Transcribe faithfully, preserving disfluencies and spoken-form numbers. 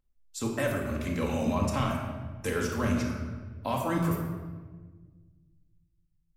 so everyone can go home on time. There's Grainger, offering... Pre-